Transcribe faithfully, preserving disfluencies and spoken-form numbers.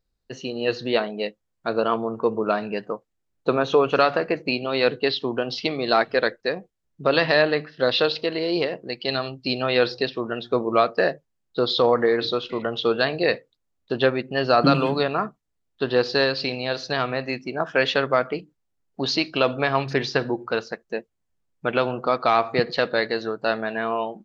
Seniors भी आएंगे अगर हम उनको बुलाएंगे तो तो मैं सोच रहा था कि तीनों ईयर के स्टूडेंट्स की मिला के रखते हैं। भले है लाइक फ्रेशर्स के लिए ही है, लेकिन हम तीनों ईयर्स के स्टूडेंट्स को बुलाते हैं तो सौ डेढ़ सौ स्टूडेंट्स हो जाएंगे। तो जब इतने ज्यादा हम्म लोग हैं ना, तो जैसे सीनियर्स ने हमें दी थी ना फ्रेशर पार्टी, उसी क्लब में हम फिर से बुक कर सकते हैं। मतलब उनका काफी अच्छा पैकेज होता है, मैंने वो